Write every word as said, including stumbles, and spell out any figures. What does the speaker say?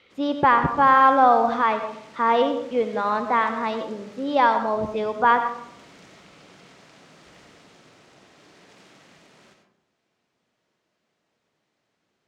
知白花路係喺元朗，但係唔知有冇小巴。